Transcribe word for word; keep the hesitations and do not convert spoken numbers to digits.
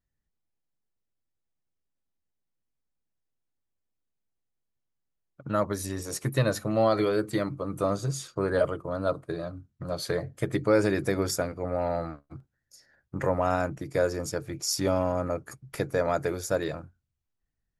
No, pues si dices que tienes como algo de tiempo, entonces podría recomendarte, no sé, qué tipo de serie te gustan, como romántica, ciencia ficción, o qué qué tema te gustaría.